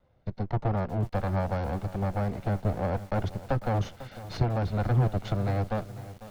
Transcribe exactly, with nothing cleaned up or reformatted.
sitten kokonaan uutta rahaa vai onko tämä vain ikään kuin aidosti takaus sellaiselle rahoitukselle, jota